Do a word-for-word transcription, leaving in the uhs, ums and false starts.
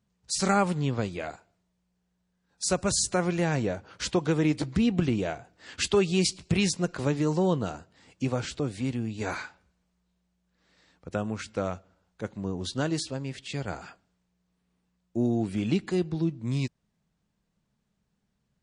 сравнивая, сопоставляя, что говорит Библия, что есть признак Вавилона и во что верю я. Потому что, как мы узнали с вами вчера, у великой блудницы